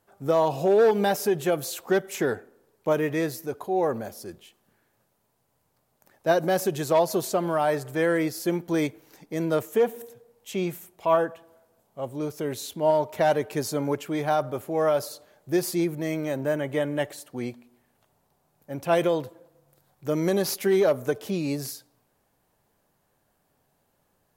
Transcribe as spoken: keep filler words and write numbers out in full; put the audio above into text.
the whole message of Scripture, but it is the core message. That message is also summarized very simply in the fifth chief part of Luther's small catechism, which we have before us this evening and then again next week, entitled The Ministry of the Keys.